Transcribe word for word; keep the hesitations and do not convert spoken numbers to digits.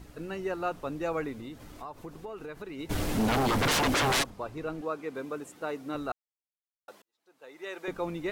ಚೆನ್ನೈಯಲ್ಲಾದ ಪಂದ್ಯಾವಳಿಲಿ ಆ football referee ಬಹಿರಂಗವಾಗಿ ಬೆಂಬಲಿಸ್ತಾ ಇದ್ನಲ್ಲ, ಎಷ್ಟು ಧೈರ್ಯ ಇರ್ಬೇಕು ಅವನಿಗೆ.